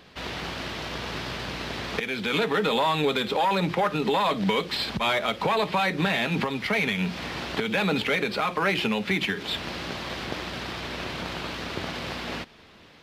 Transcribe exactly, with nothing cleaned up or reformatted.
It is delivered along with its all-important log books by a qualified man from training to demonstrate its operational features.